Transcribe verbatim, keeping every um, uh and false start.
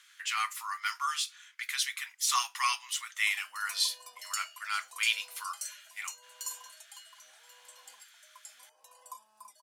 job for our members because we can solve problems with data, whereas you know, we're not we're not waiting for you know